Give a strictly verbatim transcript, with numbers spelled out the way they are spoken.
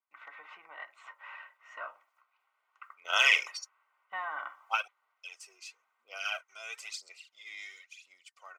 for fifteen minutes. So. Nice. Yeah. Meditation. Yeah, meditation is a huge, huge part